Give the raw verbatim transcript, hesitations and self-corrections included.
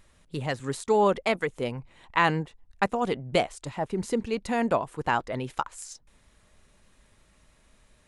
He has restored everything, and I thought it best to have him simply turned off without any fuss.